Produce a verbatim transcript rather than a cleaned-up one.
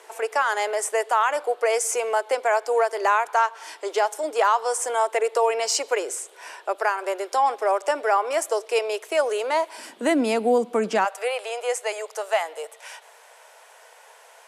Afrikane mesdhetare ku presim temperaturat e larta gjatë fundjavës në territorin e Shqipërisë. Pra në vendin tonë për orë të mbrëmjes do të kemi kthjellime dhe mjegull për gjatë verilindjes dhe jug të vendit.